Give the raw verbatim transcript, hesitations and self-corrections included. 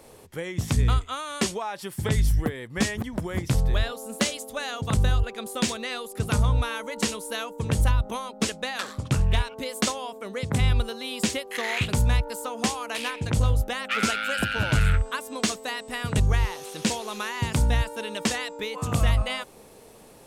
Basic. Uh-uh. Why's your face red? Man, you wasted. Well, since age twelve, I felt like I'm someone else, cause I hung my original self from the top bunk with a belt. Got pissed off and ripped Pamela Lee's tits off and smacked her so hard I knocked her clothes backwards like crisscross. I smoke a fat pound of grass and fall on my ass faster than a fat bitch who sat down.